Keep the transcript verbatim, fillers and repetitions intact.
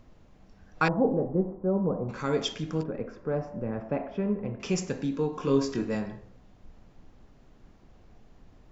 I hope that this film will encourage people to express their affection and kiss the people close to them.